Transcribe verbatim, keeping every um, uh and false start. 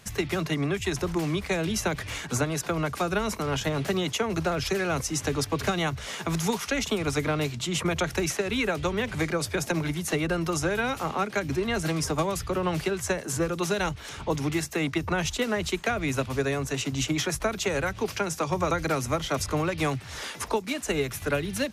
W dwudziestej piątej minucie zdobył Mikael Isak. Za niespełna kwadrans na naszej antenie ciąg dalszej relacji z tego spotkania. W dwóch wcześniej rozegranych dziś meczach tej serii Radomiak wygrał z Piastem Gliwice jeden do zera, a Arka Gdynia zremisowała z Koroną Kielce zero do zera. O dwudziestej piętnaście najciekawiej zapowiadające się dzisiejsze starcie Raków Częstochowa zagra z warszawską Legią. W kobiecej Ekstralidze